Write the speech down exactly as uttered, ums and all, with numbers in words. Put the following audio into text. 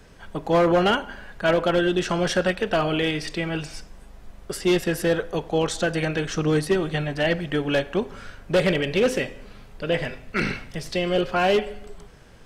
করব না। কারো কারো যদি সমস্যা থাকে তাহলে এইচটিএমএল সিএসএস এর কোর্সটা যেখান থেকে শুরু হয়েছে ওইখানে যাই ভিডিওগুলো একটু দেখে নেবেন, ঠিক আছে? তো দেখেন এইচটিএমএল ফাইভ